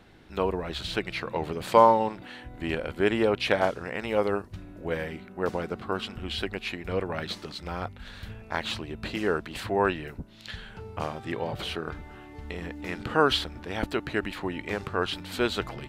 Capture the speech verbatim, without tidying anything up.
notarize a signature over the phone, via a video chat, or any other way whereby the person whose signature you notarize does not actually appear before you, uh, the officer, in, in person. They have to appear before you in person physically.